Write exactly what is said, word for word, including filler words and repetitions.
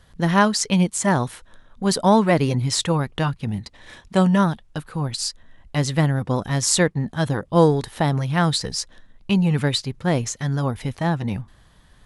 The house in itself was already an historic document, though not, of course, as venerable as certain other old family houses in University Place and Lower Fifth Avenue.